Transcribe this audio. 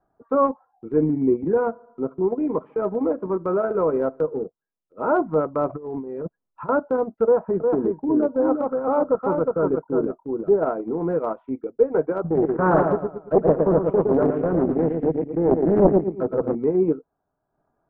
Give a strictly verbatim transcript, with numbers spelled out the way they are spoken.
טוב, וממילא אנחנו אומרים עכשיו הוא מת, אבל בלילה הוא היה טהור. רבא בא ואומר, הטעם טרחי לכולה ואחר כך חזקה לכולה. דהיינו, אומר רש"י, גבי נגע באחד, היית יכול לחשוב, אולי שם יש נגד אז רבי מאיר